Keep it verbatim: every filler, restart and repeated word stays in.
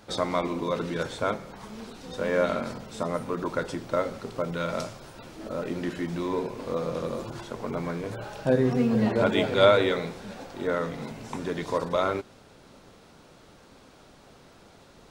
Sama luar biasa, saya sangat berduka cita kepada uh, individu uh, siapa namanya Haringga yang yang menjadi korban.